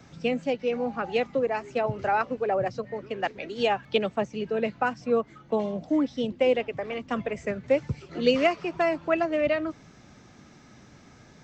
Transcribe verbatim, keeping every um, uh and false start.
Agencia que hemos abierto gracias a un trabajo y colaboración con Gendarmería, que nos facilitó el espacio, con Junji, Integra, que también están presentes. Y la idea es que estas escuelas de verano